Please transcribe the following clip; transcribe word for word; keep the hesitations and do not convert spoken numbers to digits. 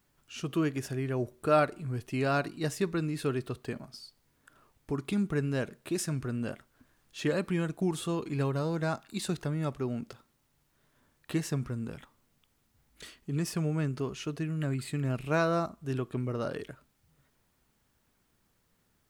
Yo tuve que salir a buscar, investigar y así aprendí sobre estos temas. ¿Por qué emprender? ¿Qué es emprender? Llegué al primer curso y la oradora hizo esta misma pregunta. ¿Qué es emprender? En ese momento yo tenía una visión errada de lo que en verdad era.